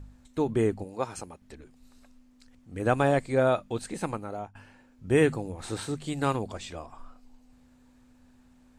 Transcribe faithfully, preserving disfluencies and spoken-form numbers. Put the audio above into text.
とベーコンが挟まってる。目玉焼きがお月様ならベーコンはすすきなのかしら。